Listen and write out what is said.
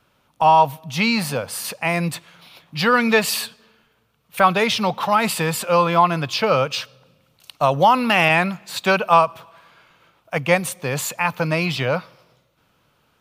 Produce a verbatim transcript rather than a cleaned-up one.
of Jesus. And during this foundational crisis early on in the church, uh, one man stood up against this, Athanasius,